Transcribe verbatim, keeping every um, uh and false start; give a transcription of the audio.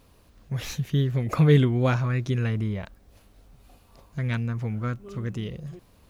พี่ผมก็ไม่รู้ว่าเขาจะกินอะไรดีอ่ะถ้างั้นนะผมก็ปกติ